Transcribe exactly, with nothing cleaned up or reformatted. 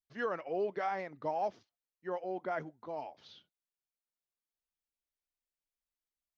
if you're an old guy in golf, you're an old guy who golfs.